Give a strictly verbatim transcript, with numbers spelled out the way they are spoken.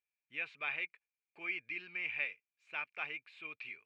यसबाहेक कोही दिल में है साप्ताहिक सो थियो।